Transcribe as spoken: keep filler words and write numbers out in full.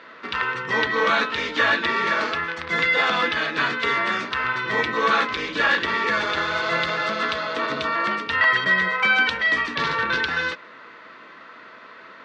Mungu akijalia tutaonana tena, Mungu akijalia.